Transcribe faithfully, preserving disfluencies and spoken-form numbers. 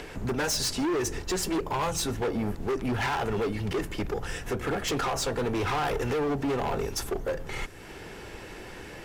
The message to you is just to be honest with what you what you have and what you can give people. The production costs are going to be high, and there will be an audience for it.